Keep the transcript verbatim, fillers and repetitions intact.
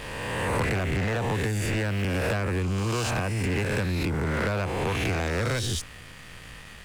porque la primera potencia militar del mundo está directamente involucrada, porque la guerra se